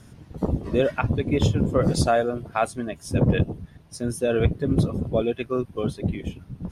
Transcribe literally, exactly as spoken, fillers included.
Their application for asylum has been accepted, since they are victims of political persecution.